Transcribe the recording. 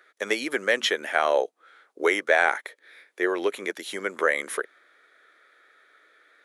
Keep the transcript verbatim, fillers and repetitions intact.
And they even mention how, way back, they were looking at the human brain for